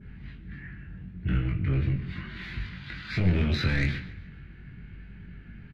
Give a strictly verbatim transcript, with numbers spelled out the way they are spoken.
No, it doesn't. Some of them say